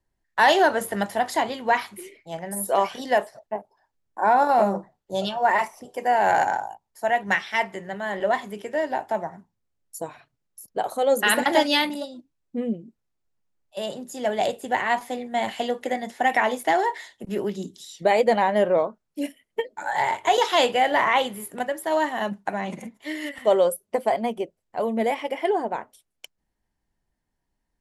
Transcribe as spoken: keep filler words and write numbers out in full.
ايوه بس ما اتفرجش عليه لوحدي، يعني انا صح. مستحيل اتفرج. اه اه. يعني هو اخري كده اتفرج مع حد، انما لوحدي كده لا طبعا. صح. لا خلاص بس عامة احنا. يعني مم. إيه، انتي لو لقيتي بقى فيلم حلو كده نتفرج عليه سوا بيقولي لي. بعيدا عن الرعب. اي حاجة، لا عادي ما دام سوا هبقى معاكي. خلاص اتفقنا جدا، اول ما الاقي حاجة حلوة هبعت.